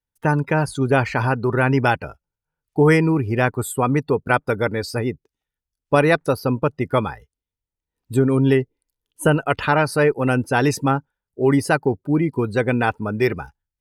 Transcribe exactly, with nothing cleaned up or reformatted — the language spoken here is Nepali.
स्थानका सुजा शाह दुर्रानीबाट कोह-ए-नूर हिराको स्वामित्व प्राप्त गर्नेसहित पर्याप्त सम्पत्ति कमाए, जुन उनले सन् अठार सय उनन्चालिसमा ओडिसाको पुरीको जगन्नाथ मन्दिरमा